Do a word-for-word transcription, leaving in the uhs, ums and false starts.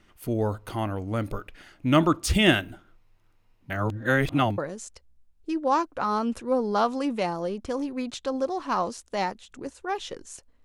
for Connor Limpert. Number ten, forest. He walked on through a lovely valley till he reached a little house thatched with rushes.